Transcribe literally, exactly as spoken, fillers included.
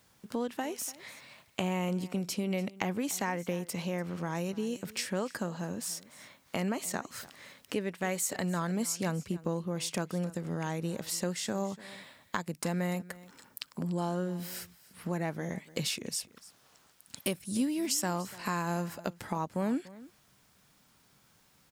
advice. And you can tune in every Saturday to hear a variety of Trill co-hosts and myself give advice to anonymous young people who are struggling with a variety of social, academic, love, whatever issues. If you yourself have a problem